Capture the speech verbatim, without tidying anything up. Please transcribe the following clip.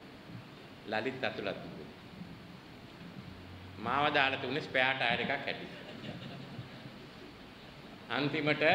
ලලිත් අතුලත් දුන්නා. මාව දාලා තුනේ ස්පෙයා ටයර් එකක් හැටි. අන්තිමට